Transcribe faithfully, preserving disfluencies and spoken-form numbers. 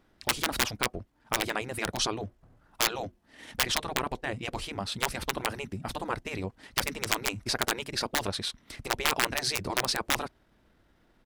Όχι για να φτάσουν κάπου, αλλά για να είναι διαρκώς αλλού. Αλλού. Περισσότερο παρά ποτέ η εποχή μας νιώθει αυτόν τον μαγνήτη, αυτό το μαρτύριο και αυτή την ειδονή της ακατανίκητης απόδρασης, την οποία ο Αντρέ Ζιντ ονόμασε απόδραση.